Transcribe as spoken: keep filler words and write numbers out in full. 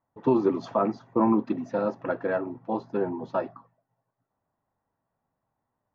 Fotos de los fans fueron utilizadas para crear un póster en mosaico.